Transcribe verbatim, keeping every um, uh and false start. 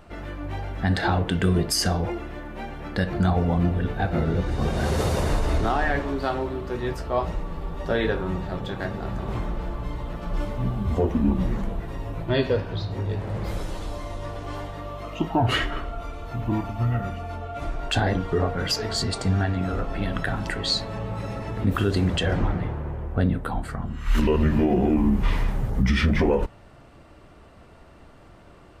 and how to do it so that no one will ever look for them. No a jakbym zamówił to dziecko, to ile bym musiał czekać na to? Dwa tygodnie. No i to też będzie cokolwiek. Child brokers exist in many European countries, including Germany, when you come from. Dla niego dziesięciolatki.